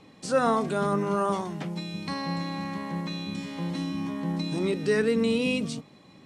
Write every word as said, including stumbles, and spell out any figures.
It's all gone wrong, and your daddy needs you.